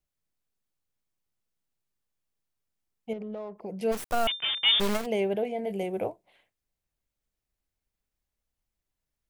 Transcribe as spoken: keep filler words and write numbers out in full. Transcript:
Qué loco. Yo estaba en el Ebro y en el Ebro